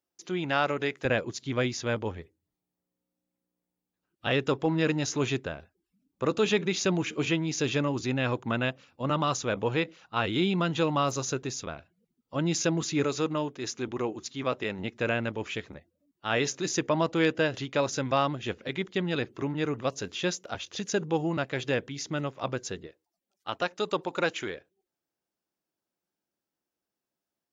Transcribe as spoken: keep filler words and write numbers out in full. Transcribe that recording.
Existují národy, které uctívají své bohy. A je to poměrně složité. Protože když se muž ožení se ženou z jiného kmene, ona má své bohy a její manžel má zase ty své. Oni se musí rozhodnout, jestli budou uctívat jen některé nebo všechny. A jestli si pamatujete, říkal jsem vám, že v Egyptě měli v průměru dvacet šest až třicet bohů na každé písmeno v abecedě. A tak toto pokračuje.